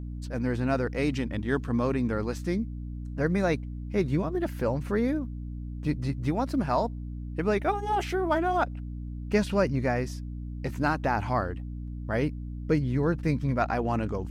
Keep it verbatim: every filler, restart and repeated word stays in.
and there's another agent and you're promoting their listing, they're gonna be like, hey, do you want me to film for you? Do, do, do you want some help? They'd be like, oh yeah, sure, why not? Guess what, you guys? It's not that hard, right? But you're thinking about, I want to go